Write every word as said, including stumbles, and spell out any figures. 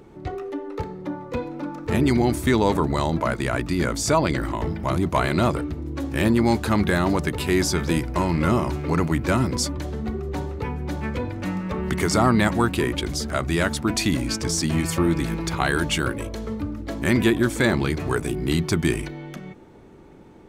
And you won't feel overwhelmed by the idea of selling your home while you buy another. And you won't come down with a case of the, oh no, what have we done? Because our network agents have the expertise to see you through the entire journey and get your family where they need to be.